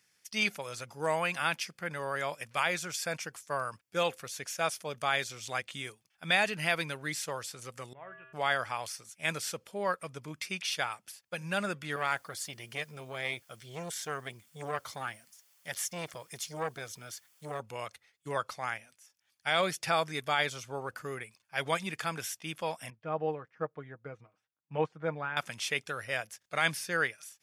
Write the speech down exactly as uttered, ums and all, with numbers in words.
Stifel is a growing entrepreneurial, advisor-centric firm built for successful advisors like you. Imagine having the resources of the largest wirehouses and the support of the boutique shops, but none of the bureaucracy to get in the way of you serving your clients. At Stifel, it's your business, your book, your clients. I always tell the advisors we're recruiting, I want you to come to Stifel and double or triple your business. Most of them laugh and shake their heads, but I'm serious.